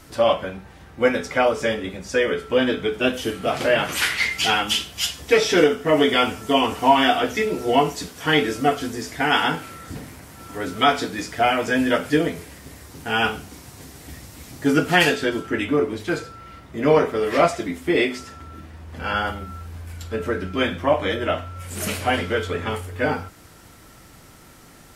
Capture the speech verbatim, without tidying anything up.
top, and when it's colour sanded you can see where it's blended, but that should buff out. Um, just should have probably gone, gone higher. I didn't want to paint as much as this car, or as much of this car as I ended up doing. Um, because the paint actually looked pretty good. It was just, in order for the rust to be fixed, um, and for it to blend properly, I ended up painting virtually half the car.